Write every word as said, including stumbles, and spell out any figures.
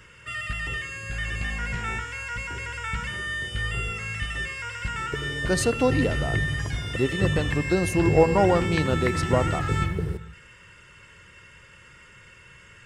Căsătoria, dar devine pentru dânsul o nouă mină de exploatat.